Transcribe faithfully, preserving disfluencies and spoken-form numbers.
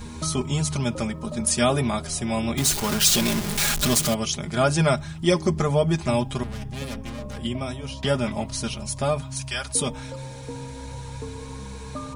su instrumentalni potencijali maksimalno iskorišćeni. Trostavačna je građena, iako je prvobitna autorova ideja bila da ima još jedan opsežan stav, skerco,